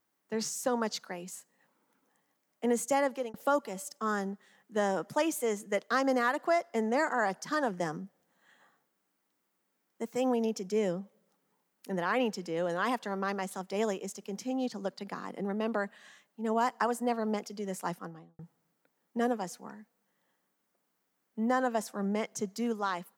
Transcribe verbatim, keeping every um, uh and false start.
There's so much grace. And instead of getting focused on the places that I'm inadequate, and there are a ton of them, the thing we need to do, and that I need to do, and I have to remind myself daily, is to continue to look to God and remember, you know what? I was never meant to do this life on my own. None of us were. None of us were meant to do life